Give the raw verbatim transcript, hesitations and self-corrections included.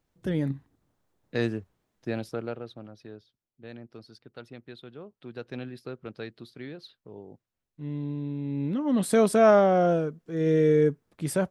Está bien. Eh, tienes toda la razón, así es. Ven, entonces, ¿qué tal si empiezo yo? ¿Tú ya tienes listo de pronto ahí tus trivias? O... Mm, no, no sé, o sea, eh, quizás